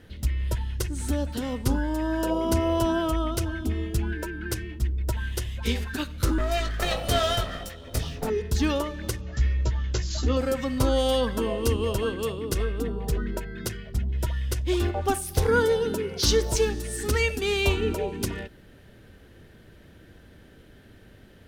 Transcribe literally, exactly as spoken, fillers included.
за тобой. И в какую-то ночь уйдет все равно. Я построю чудесный мир